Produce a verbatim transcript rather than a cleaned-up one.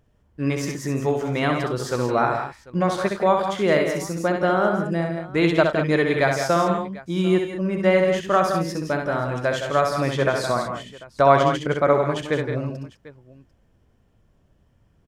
nesse desenvolvimento do celular. O nosso recorte é esses cinquenta anos, né? Desde a primeira ligação e uma ideia dos próximos cinquenta anos, das próximas gerações. Então a gente preparou algumas perguntas.